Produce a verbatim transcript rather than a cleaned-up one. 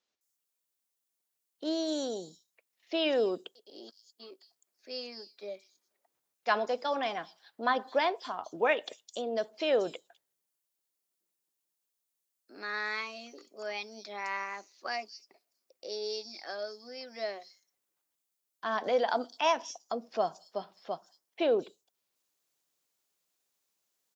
Y, field. Field. Cả một cái câu này nào. My grandpa works in the field. My grandpa works in a field. À, đây là âm F, âm F, F, F, field.